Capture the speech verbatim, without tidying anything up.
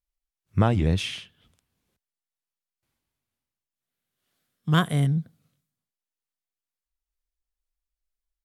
מה יש? מה אין?